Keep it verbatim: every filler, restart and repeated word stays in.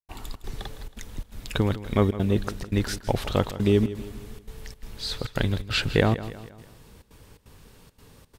Können wir mal wieder den nächsten, nächsten Auftrag vergeben. Das ist wahrscheinlich noch schwer.